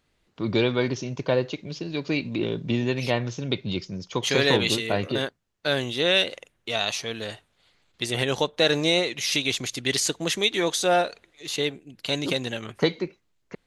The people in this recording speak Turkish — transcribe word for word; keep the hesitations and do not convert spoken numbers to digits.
Bu görev bölgesine intikal edecek misiniz yoksa e, birilerinin gelmesini mi bekleyeceksiniz? Çok ses Şöyle bir oldu. şey. Belki Ö- önce ya şöyle. Bizim helikopter niye düşüşe geçmişti? Biri sıkmış mıydı yoksa şey kendi yok, kendine mi? tek tek